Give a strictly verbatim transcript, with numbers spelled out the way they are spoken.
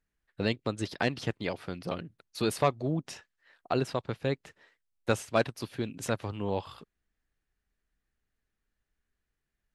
Da denkt man sich, eigentlich hätten die aufhören sollen. So, es war gut, alles war perfekt. Das weiterzuführen ist einfach nur noch